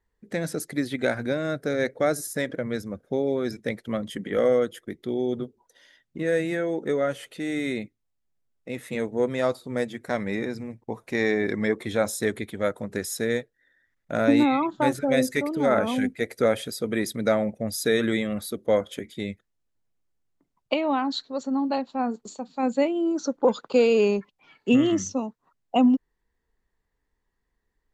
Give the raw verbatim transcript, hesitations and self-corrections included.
Tenho essas crises de garganta, é quase sempre a mesma coisa, tem que tomar antibiótico e tudo. E aí eu, eu acho que, enfim, eu vou me automedicar mesmo, porque eu meio que já sei o que que vai acontecer. Aí, Não mas, faça mas o que que isso tu acha? O não. que que tu acha sobre isso? Me dá um conselho e um suporte aqui. Eu acho que você não deve faz- fazer isso, porque Hum. isso é